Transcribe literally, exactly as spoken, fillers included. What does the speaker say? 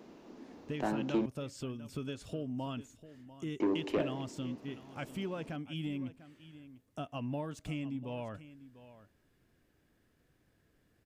They've Thank signed you. on with us, so so this whole month, it, it's been awesome. It, I feel like I'm eating a, a Mars candy bar.